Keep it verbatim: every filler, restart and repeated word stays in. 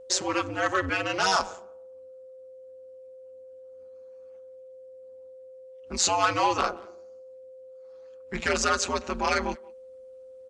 This would have never been enough. And so I know that, because that's what the Bible